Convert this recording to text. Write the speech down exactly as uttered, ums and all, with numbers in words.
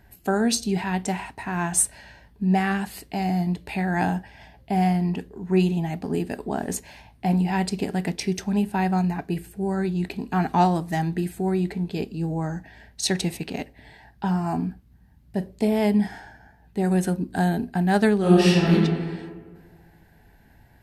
First, you had to pass math and para and reading, I believe it was. And you had to get like a two twenty-five on that before you can, on all of them, before you can get your certificate. Um, but then there was a, a, another little shortage.